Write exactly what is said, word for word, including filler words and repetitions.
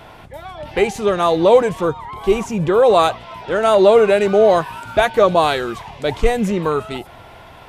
Bases are now loaded for Casey Durlot. They're not loaded anymore. Becca Myers, Mackenzie Murphy,